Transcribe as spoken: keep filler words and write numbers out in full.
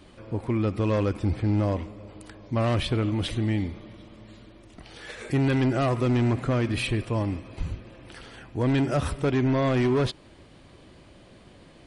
وكل ضلالة في النار. معاشر المسلمين، إن من أعظم مكائد الشيطان ومن أخطر ما يوسوس